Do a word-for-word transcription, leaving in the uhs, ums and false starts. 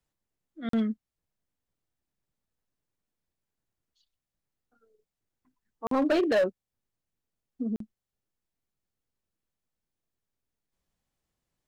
Ừ. Con không biết được.